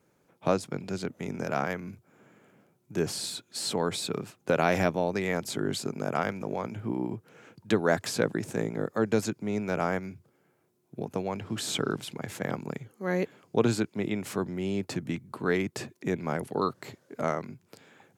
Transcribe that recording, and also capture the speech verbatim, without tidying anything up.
husband doesn't mean that I'm this source of, that I have all the answers and that I'm the one who directs everything, or, or does it mean that I'm, well, the one who serves my family? Right. What does it mean for me to be great in my work? Um,